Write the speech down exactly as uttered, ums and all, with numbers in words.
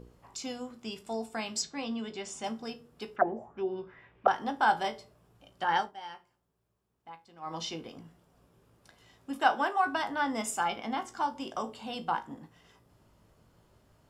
to the full frame screen, you would just simply depress the button above it, dial back, back to normal shooting. We've got one more button on this side, and that's called the OK button.